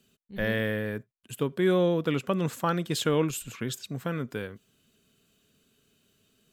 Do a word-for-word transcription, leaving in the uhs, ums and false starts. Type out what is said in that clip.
Mm-hmm. Ε, στο οποίο τέλος πάντων φάνηκε σε όλους τους χρήστες, μου φαίνεται